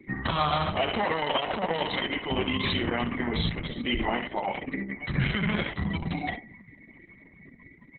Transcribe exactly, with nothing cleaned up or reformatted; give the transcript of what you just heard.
Uh, I thought all, I thought all technical idiocy around here was supposed to be my fault.